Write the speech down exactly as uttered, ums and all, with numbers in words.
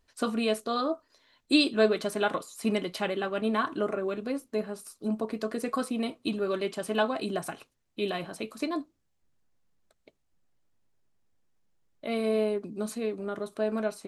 Sofríes todo y luego echas el arroz sin el echar el agua ni nada, lo revuelves, dejas un poquito que se cocine y luego le echas el agua y la sal y la dejas ahí cocinando. Eh, no sé, un arroz puede demorarse